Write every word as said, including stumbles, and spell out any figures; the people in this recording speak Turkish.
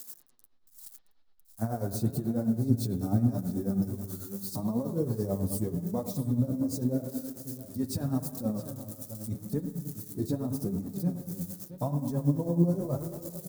Ha, şekillendiği için aynen yani sanala böyle yansıyor. Bak şimdi ben mesela geçen hafta gittim, geçen hafta gittim, amcamın oğulları var.